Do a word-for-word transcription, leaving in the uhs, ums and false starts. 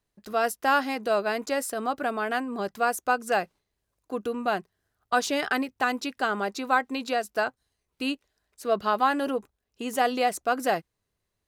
म्हत्वासता हें दोगांचें समप्रमाणान म्हत्व आसपाक जाय कुटुंबान अशें आनी तांची कामाची वांटणी जी आसता ती स्वभावानुरूप ही जाल्ली आसपाक जाय.